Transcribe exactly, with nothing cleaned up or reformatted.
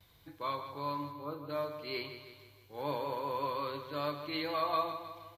Pakom Hodaki Ozakia